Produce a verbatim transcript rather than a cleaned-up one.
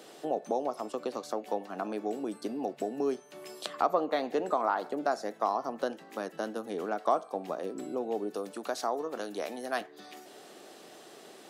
một bốn và thông số kỹ thuật sau cùng là năm mươi bốn mười chín một bốn mươi. Ở phần tràng kính còn lại chúng ta sẽ có thông tin về tên thương hiệu Lacoste cùng với logo biểu tượng chú cá sấu rất là đơn giản như thế này.